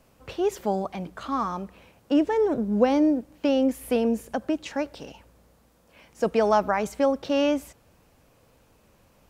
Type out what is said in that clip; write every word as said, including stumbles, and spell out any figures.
peaceful and calm even when things seem a bit tricky. So beloved Ricefield kids,